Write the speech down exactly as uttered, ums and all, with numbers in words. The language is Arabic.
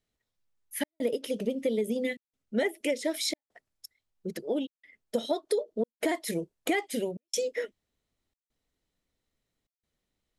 فلقيت لِك بنت اللذينة ماسكة شفشق وتقول تحطه وتكاتره، كاتره ماشي